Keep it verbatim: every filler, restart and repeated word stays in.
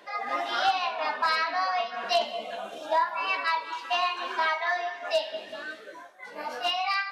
Napalo este, yo me alisté en Napalo este.